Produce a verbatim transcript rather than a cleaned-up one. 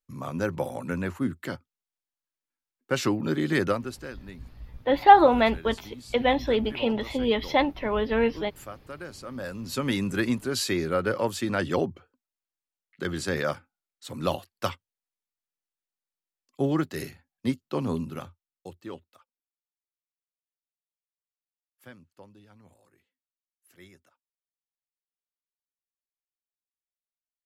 hemma när barnen är sjuka. Personer i ledande ställning. The settlement, which eventually became the city of Center, was originally... Uppfattar dessa män som mindre intresserade av sina jobb, det vill säga som lata. Året är nittonhundraåttioåtta. femtonde januari, fredag.